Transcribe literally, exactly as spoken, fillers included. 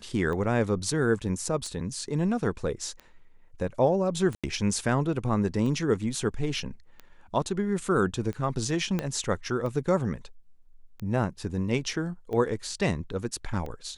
Hear what I have observed in substance in another place, that all observations founded upon the danger of usurpation ought to be referred to the composition and structure of the government, not to the nature or extent of its powers.